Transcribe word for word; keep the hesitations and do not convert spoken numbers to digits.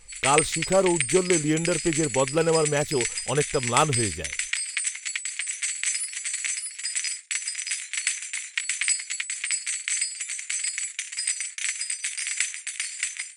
কাল শিখার ঔজ্জ্বল্যে লিয়েন্ডার পেজের বদলা নেওয়ার ম্যাচও অনেকটা ম্লান হয়ে যায়।